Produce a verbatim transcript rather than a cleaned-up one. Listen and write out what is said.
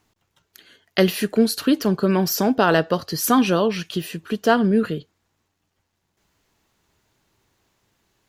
Elle fut construite en commençant par la porte Saint-Georges qui fut plus tard murée.